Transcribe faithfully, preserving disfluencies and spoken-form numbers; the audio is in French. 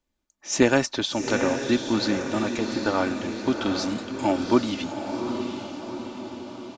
Ses restes sont alors déposés dans la cathédrale de Potosí en Bolivie.